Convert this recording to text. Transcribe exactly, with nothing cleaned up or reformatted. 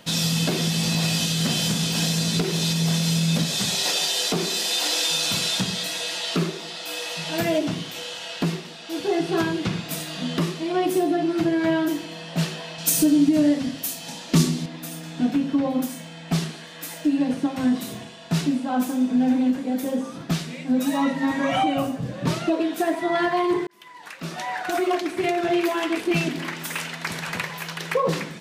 Alright, the first song. Anybody feels like moving around? So then do it. Okay, cool. Thank you guys so much. This is awesome. I'm never gonna forget this. I hope you guys remember it too. Fucking Fest eleven. Hope you got to see everybody you wanted to see. Woo.